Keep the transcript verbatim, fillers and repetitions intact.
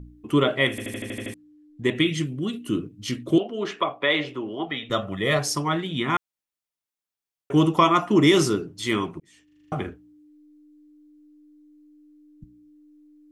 cultura é... Depende muito de como os papéis do homem e da mulher são alinhados de acordo com a natureza de ambos, sabe?